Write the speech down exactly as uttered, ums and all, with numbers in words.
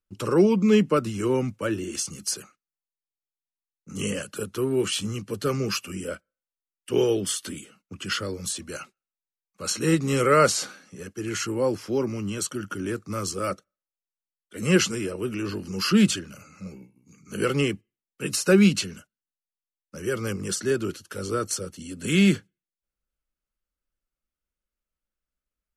Трудный подъем по лестнице. Нет, это вовсе не потому, что я толстый, утешал он себя. Последний раз я перешивал форму несколько лет назад. Конечно, я выгляжу внушительно, ну, вернее, представительно. Наверное, мне следует отказаться от еды.